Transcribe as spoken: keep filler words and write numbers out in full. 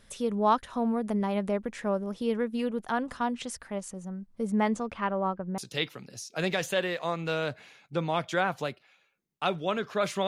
He had walked homeward the night of their betrothal. He had reviewed with unconscious criticism his mental catalog of men to take from this. I think I said it on the the mock draft. Like, I want to crush Ron